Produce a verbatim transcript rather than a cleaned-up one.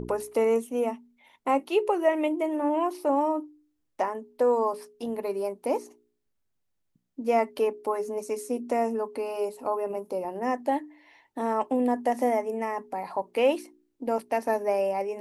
Pues te decía, aquí pues realmente no son tantos ingredientes, ya que pues necesitas lo que es obviamente la nata, ah, una taza de harina para hotcakes, dos tazas de harina